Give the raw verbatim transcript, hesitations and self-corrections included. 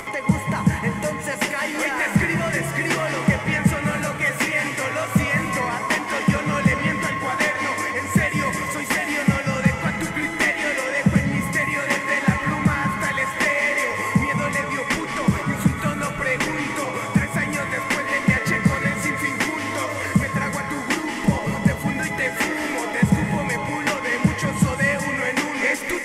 te gusta, entonces calla. Hoy te escribo, describo lo que pienso, no lo que siento. Lo siento, atento, yo no le miento al cuaderno. En serio, soy serio, no lo dejo a tu criterio. Lo dejo en misterio desde la pluma hasta el estéreo. Miedo le dio puto, insulto no pregunto. Tres años después de mi H con el sinfín junto. Me trago a tu grupo, te fundo y te fumo. Te escupo, me pulo de muchos o de uno en uno. Es tu